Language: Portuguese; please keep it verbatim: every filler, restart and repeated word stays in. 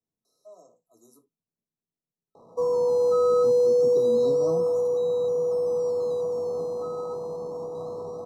É, às vezes eu...